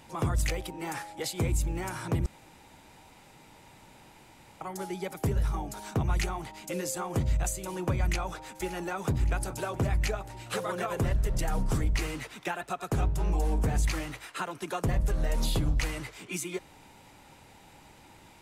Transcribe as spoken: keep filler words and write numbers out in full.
My heart's vacant now, yeah, she hates me now. I'm in I don't really ever feel at home, on my own, in the zone. That's the only way I know, feeling low, about to blow back up. Here I won't ever let the doubt creep in. Gotta pop a couple more aspirin. I don't think I'll ever let you win. Easier